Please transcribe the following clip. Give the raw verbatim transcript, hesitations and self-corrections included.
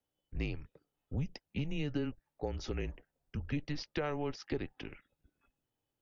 Name with any other consonant to get a Star Wars character.